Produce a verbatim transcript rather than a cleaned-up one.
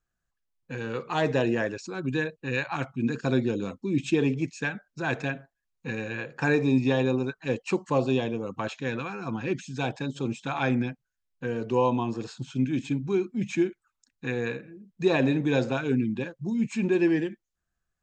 e, Ayder Yaylası var. Bir de e, Artvin'de Karagöl var. Bu üç yere gitsen zaten e, Karadeniz yaylaları, evet, çok fazla yayla var. Başka yayla var ama hepsi zaten sonuçta aynı e, doğa manzarasını sunduğu için bu üçü e, diğerlerinin biraz daha önünde. Bu üçünde de benim